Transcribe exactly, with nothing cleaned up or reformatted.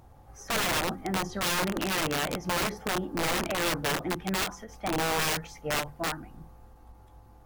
Soil in the surrounding area is mostly non-arable and cannot sustain large-scale farming.